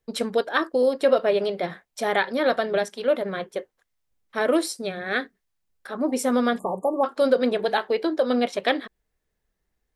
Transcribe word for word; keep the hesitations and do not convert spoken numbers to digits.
Jemput aku, coba bayangin dah, jaraknya delapan belas kilo dan macet. Harusnya kamu bisa memanfaatkan waktu untuk menjemput aku itu untuk mengerjakan